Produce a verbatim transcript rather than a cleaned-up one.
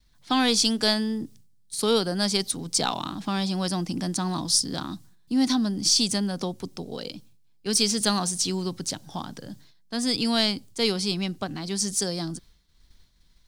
方芮欣跟所有的那些主角啊，方芮欣、魏仲廷跟张老师啊，因为他们戏真的都不多欸，尤其是张老师几乎都不讲话的，但是因为在游戏里面本来就是这样子，